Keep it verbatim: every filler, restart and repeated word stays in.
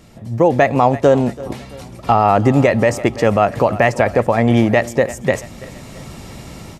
Brokeback Mountain uh, didn't get Best Picture but got Best Director for Ang Lee. That's that's that's